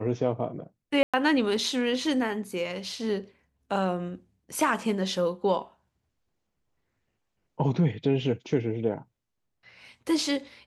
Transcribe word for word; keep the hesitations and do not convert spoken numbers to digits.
我是相反的。对呀，那你们是不是圣诞节是嗯夏天的时候过？哦，对，真是，确实是这样。但是